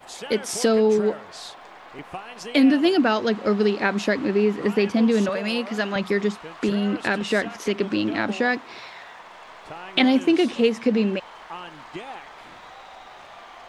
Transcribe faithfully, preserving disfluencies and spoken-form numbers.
It's so... And the thing about, like, overly abstract movies is they tend to annoy me because I'm like, you're just being abstract for the sake of being abstract. And I think a case could be made